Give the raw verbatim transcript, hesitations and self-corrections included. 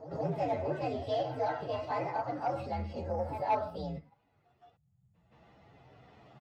Aufgrund seiner Brutalität sorgte der Fall auch im Ausland für großes Aufsehen.